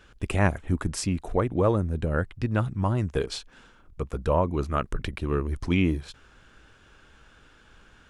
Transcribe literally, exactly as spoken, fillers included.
The cat, who could see quite well in the dark, did not mind this, but the dog was not particularly pleased.